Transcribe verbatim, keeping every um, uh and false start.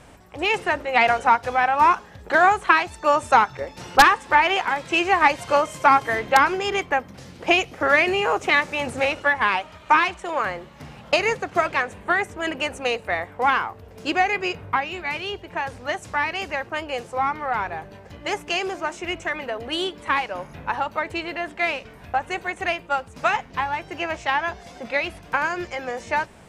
And here's something I don't talk about a lot. Girls high school soccer. Last Friday, Artesia High School soccer dominated the perennial champions Mayfair High, five to one. It is the program's first win against Mayfair. Wow. You better be, are you ready? Because this Friday, they're playing against La Mirada. This game is what should determine the league title. I hope Artesia does great. That's it for today, folks. But I'd like to give a shout out to Grace Um and Michelle